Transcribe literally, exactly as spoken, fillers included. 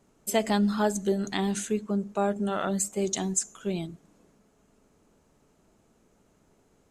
Second husband and frequent partner on stage and screen.